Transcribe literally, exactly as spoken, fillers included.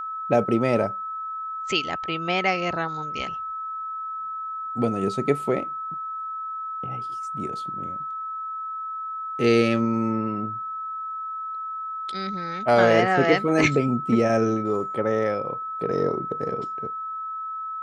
La primera. Sí, la Primera Guerra Mundial. Bueno, yo sé que fue. Ay, Dios mío. Em, Ujú. a A ver, ver, a sé que ver. fue en el veinte y algo, creo, creo, creo, creo.